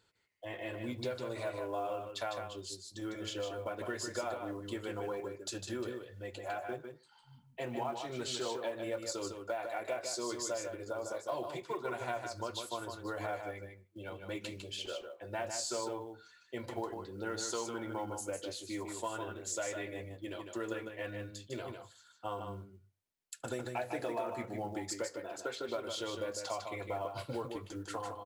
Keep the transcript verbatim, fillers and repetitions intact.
And, and we definitely had a lot of challenges doing the show. And by the grace of God, we were given a way to, to do it and make it happen. And watching the show and the episode back, I got so excited because I was like, oh, people are going to have as much fun as we're having, you know, making this show. And that's so important. And there are so many moments that just feel fun and exciting and, you know, thrilling. And, you know, um, I think I think a lot of people won't be expecting that, especially about a show that's talking about working through trauma.